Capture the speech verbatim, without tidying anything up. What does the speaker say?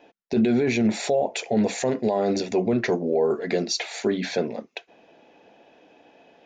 The division fought on the front lines of the Winter War against Free Finland.